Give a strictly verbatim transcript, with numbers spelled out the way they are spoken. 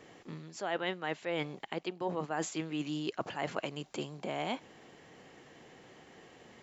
Mm, so I went with my friend. I think both of us didn't really apply for anything there.